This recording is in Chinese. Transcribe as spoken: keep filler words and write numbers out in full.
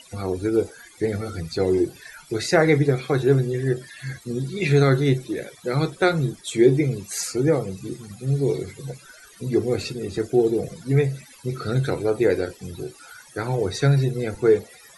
啊，我觉得人也会很焦虑。我下一个比较好奇的问题是，你意识到这一点，然后当你决定辞掉你第一份工作的时候，你有没有心里一些波动？因为你可能找不到第二家工作，然后我相信你也会